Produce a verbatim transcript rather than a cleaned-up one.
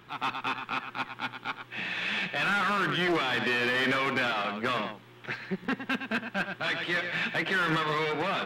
And I heard you, I did, ain't no doubt. Go. I can't, I can't remember who it was.